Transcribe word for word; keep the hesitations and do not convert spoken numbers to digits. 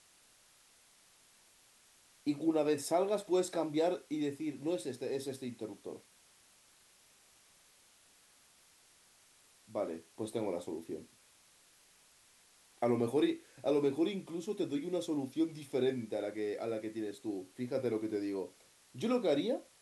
Y una vez salgas puedes cambiar y decir, no es este, es este interruptor. Vale, pues tengo la solución. A lo mejor, i- a lo mejor incluso te doy una solución diferente a la que, a la que tienes tú. Fíjate lo que te digo. Yo lo que haría